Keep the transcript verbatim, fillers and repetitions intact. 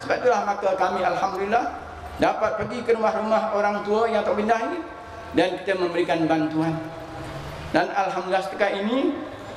Sebab itulah maka kami alhamdulillah dapat pergi ke rumah-rumah orang tua yang tak pindah ini dan kita memberikan bantuan. Dan alhamdulillah setakat ini